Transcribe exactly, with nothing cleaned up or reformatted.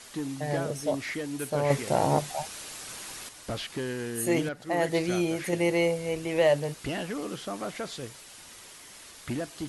te me eh, gardi so. in scende per scende. Parce que sì, il a trouvé eh, devi tenere il livello. Puis un jour, il s'en va chasser. Puis la petite